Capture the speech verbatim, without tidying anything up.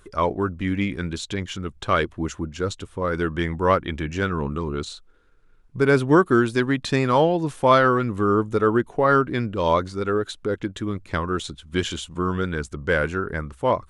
outward beauty and distinction of type which would justify their being brought into general notice, but as workers they retain all the fire and verve that are required in dogs that are expected to encounter such vicious vermin as the badger and the fox.